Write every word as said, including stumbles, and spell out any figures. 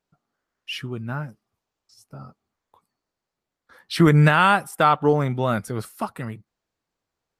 She would not stop. She would not stop rolling blunts. It was fucking